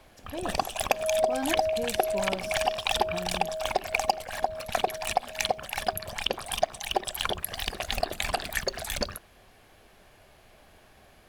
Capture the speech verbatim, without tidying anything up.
piece? Well, the next piece was um,